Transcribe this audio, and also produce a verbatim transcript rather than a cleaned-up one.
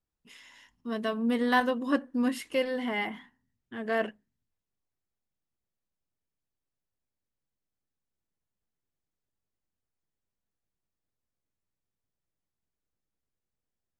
मतलब मिलना तो बहुत मुश्किल है। अगर